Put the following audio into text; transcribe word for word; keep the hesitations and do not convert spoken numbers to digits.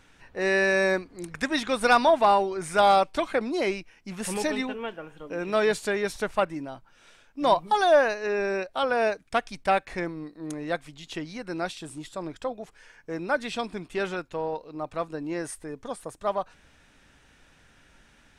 Gdybyś go zramował za trochę mniej i wystrzelił, ten medal zrobić. No jeszcze, jeszcze Fadina. No, mhm. ale, ale tak i tak, jak widzicie, jedenaście zniszczonych czołgów na dziesiątym tierze to naprawdę nie jest prosta sprawa.